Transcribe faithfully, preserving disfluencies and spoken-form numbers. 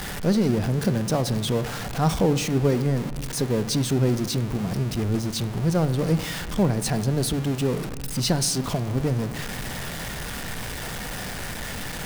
而且也很可能造成说，它后续会因为这个技术会一直进步嘛，硬体会一直进步，会造成说，哎，后来产生的速度就一下失控了，会变成